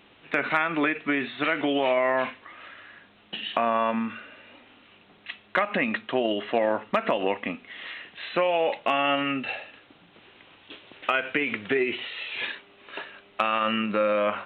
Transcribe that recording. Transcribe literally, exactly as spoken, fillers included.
to handle it with regular um, cutting tool for metalworking. So, and I picked this, and uh,